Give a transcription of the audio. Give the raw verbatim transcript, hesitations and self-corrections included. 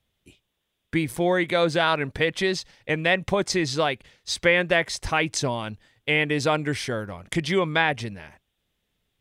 before he goes out and pitches and then puts his, like, spandex tights on and his undershirt on. Could you imagine that?